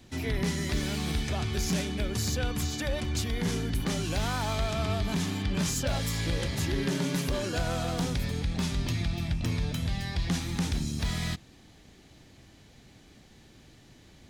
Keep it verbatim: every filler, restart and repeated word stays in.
But this ain't no substitute for love. No substitute for love.